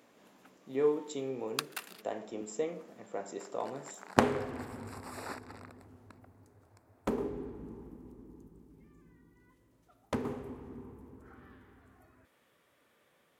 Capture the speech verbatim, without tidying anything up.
Leong Chee Mun, Tan Kim Seng, and Francis Thomas.